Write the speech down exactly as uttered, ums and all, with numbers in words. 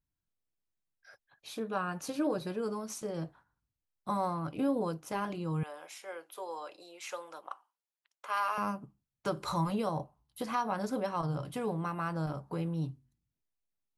是吧？其实我觉得这个东西，嗯，因为我家里有人是做医生的嘛，他的朋友就他玩的特别好的，就是我妈妈的闺蜜，